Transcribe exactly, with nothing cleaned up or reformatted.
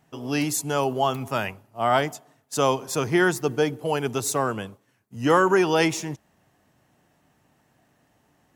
at least know one thing, all right? So, so here's the big point of the sermon. Your relationship